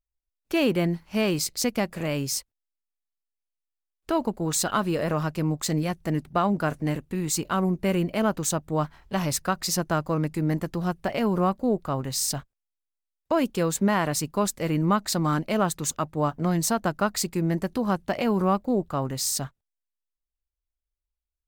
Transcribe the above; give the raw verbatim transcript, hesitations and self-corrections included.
Keiden, Hayes sekä Grace. Toukokuussa avioerohakemuksen jättänyt Baumgartner pyysi alun perin elatusapua lähes kaksisataakolmekymmentätuhatta euroa kuukaudessa. Oikeus määräsi Kosterin maksamaan elastusapua noin satakaksikymmentätuhatta euroa kuukaudessa.